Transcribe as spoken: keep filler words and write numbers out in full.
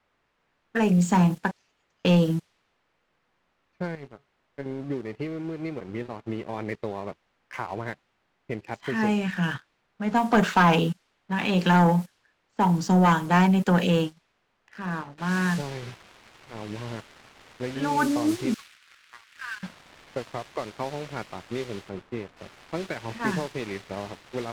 เปล่งแสงประเอง ใช่แบบเป็นอยู่ในที่มืดๆนี่เหมือนมีหลอดนีออนในตัวแบบขาวมากเห็นชัดใช่สุดค่ะไม่ต้องเปิดไฟนางเอกเราส่องสว่างได้ในตัวเองข่าวมากๆใช่ขาวมากแล้วยิ่งลุ้นตอนที่สครับก่อนเข้าห้องผ่าตัดนี่ผมสังเกตแบบตั้งแต่ ค่ะ Hospital Playlist แล้วครับเวลา